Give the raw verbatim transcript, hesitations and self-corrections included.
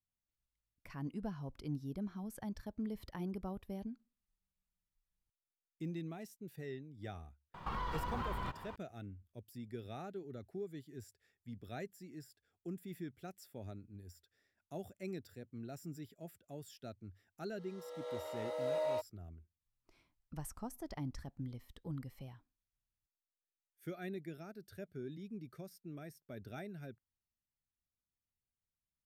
Kann überhaupt in jedem Haus ein Treppenlift eingebaut werden? In den meisten Fällen ja. Es kommt auf die Treppe an, ob sie gerade oder kurvig ist, wie breit sie ist und wie viel Platz vorhanden ist. Auch enge Treppen lassen sich oft ausstatten, allerdings gibt es seltene Ausnahmen. Was kostet ein Treppenlift ungefähr? Für eine gerade Treppe liegen die Kosten meist bei dreieinhalb